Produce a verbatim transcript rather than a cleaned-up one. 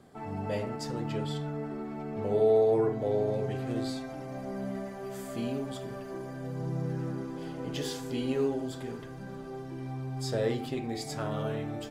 mentally just more and more, because it feels good. It just feels good taking this time to